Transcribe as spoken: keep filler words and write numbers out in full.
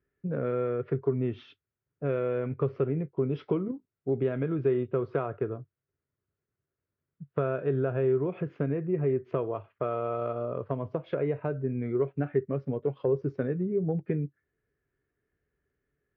آآ في الكورنيش، آآ مكسّرين الكورنيش كلّه وبيعملوا زي توسعة كده. فاللي هيروح السنة دي هيتسوّح، ف فما انصحش أي حد إنه يروح ناحية مرسى مطروح خلاص السنة دي، ممكن